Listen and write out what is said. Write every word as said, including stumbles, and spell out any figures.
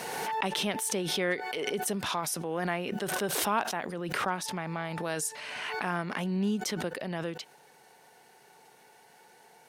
I can't stay here. It's impossible. And I, the, the thought that really crossed my mind was, um, I need to book another t-